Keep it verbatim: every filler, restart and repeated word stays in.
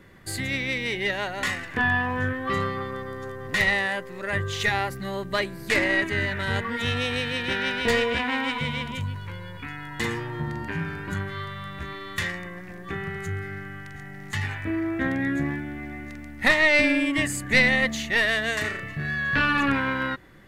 Нет врача, снова едем одни. Эй, диспетчер!